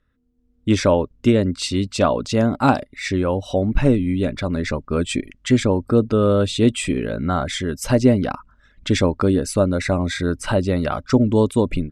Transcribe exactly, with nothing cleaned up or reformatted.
一首踮起脚尖爱是由洪佩瑜演唱的一首歌曲，这首歌的写曲人呢是蔡健雅，这首歌也算得上是蔡健雅众多作品